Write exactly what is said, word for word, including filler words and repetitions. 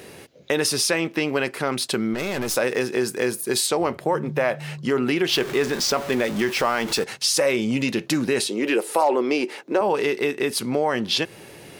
And it's the same thing when it comes to man. It's, it's, it's, it's so important that your leadership isn't something that you're trying to say, you need to do this and you need to follow me. No, it, it, it's more in general.